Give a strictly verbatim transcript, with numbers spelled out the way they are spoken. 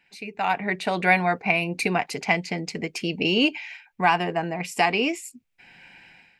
She thought her children were paying too much attention to the T V rather than their studies.